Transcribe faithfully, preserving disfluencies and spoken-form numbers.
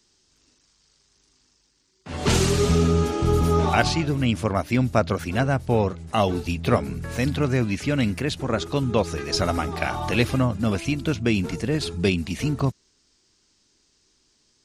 Ha sido una información patrocinada por Auditrom, Centro de Audición en Crespo Rascón doce de Salamanca. Teléfono novecientos veintitrés veinticinco.